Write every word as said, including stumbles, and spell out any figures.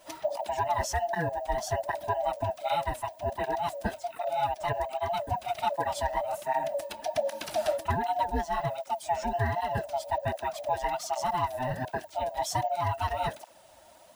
C'est toujours la scène de la scène patronne des pompiers, de cette montée relief particulier au terme d'une année compliquée pour les soldats du feu. Caroline Devoisin, l'invitée de ce journal, l'artiste peintre expose avec ses élèves à partir de samedi à la galerie artistique.